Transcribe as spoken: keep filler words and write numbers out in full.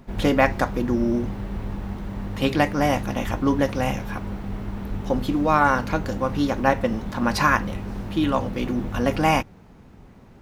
playback กลับไปดูเทคแรกๆก็ได้ครับรูปแรกๆครับผมคิดว่าถ้าเกิดว่าพี่อยากได้เป็นธรรมชาติเนี่ยพี่ลองไปดูอันแรกๆ